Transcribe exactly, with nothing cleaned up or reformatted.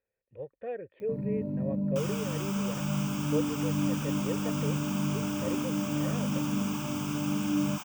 ᱵᱷᱚᱠᱛᱟ ᱨᱟᱹᱠᱷᱤᱭᱟᱹᱣ ᱨᱮ ᱱᱟᱣᱟ ᱠᱟᱹᱣᱰᱤ ᱟᱹᱨᱤ ᱨᱮᱭᱟᱜ ᱯᱚᱡᱤᱴᱤᱵᱷ ᱮᱥᱮᱨ ᱧᱮᱞ ᱠᱟᱛᱮ ᱤᱧ ᱥᱟᱹᱨᱤᱜᱮᱧ ᱦᱟᱦᱟᱲᱟ ᱟᱠᱟᱱᱟ।